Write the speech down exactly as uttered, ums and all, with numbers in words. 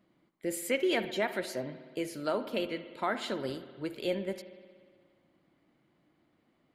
The city of Jefferson is located partially within the